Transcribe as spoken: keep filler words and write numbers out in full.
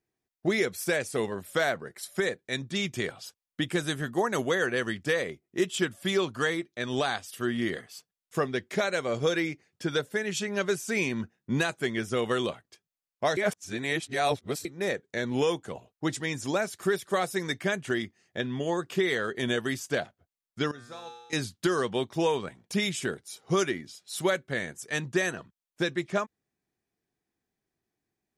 We obsess over fabrics, fit, and details because if you're going to wear it every day, it should feel great and last for years. From the cut of a hoodie to the finishing of a seam, nothing is overlooked. Our initials was knit and local, which means less crisscrossing the country and more care in every step. The result is durable clothing, t-shirts, hoodies, sweatpants, and denim that become